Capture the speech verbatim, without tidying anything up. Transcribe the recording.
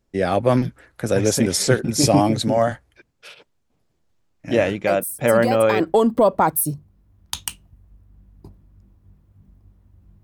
the album because I I listen see. to certain songs more. Yeah, Yeah. you got It's to get an Paranoid. own property.